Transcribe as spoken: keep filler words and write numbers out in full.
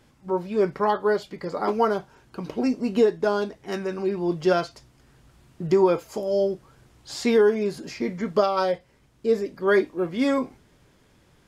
review in progress because I want to completely get it done, and then we will just do a full series, should you buy, is it great review.